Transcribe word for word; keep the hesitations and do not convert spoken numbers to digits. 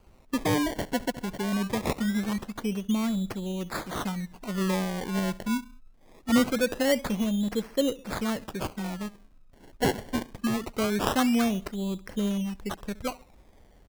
He found it a difficulty in adjusting his attitude of mind towards the son of Lawyer Wakem, and if it occurred to him that if Philip disliked his father, that fact might go some way toward clearing up his perplex